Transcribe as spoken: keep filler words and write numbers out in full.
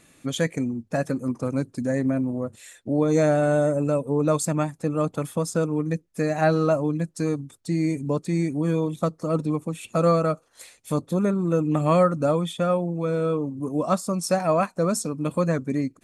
مشاكل بتاعت الإنترنت دايما و... ويا لو... ولو سمحت الراوتر فصل والنت علق والنت بطيء بطيء والخط الأرضي ما فيهوش حرارة. فطول النهار دوشة و... و... وأصلا ساعة واحدة بس اللي بناخدها بريك.